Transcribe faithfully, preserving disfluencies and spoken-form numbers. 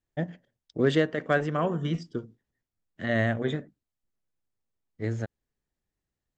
né? Hoje é até quase mal visto. É, hoje, é- exato.